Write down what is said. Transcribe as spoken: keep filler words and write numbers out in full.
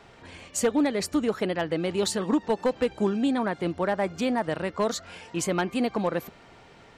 Según el Estudio General de Medios, el Grupo COPE culmina una temporada llena de récords y se mantiene como referencia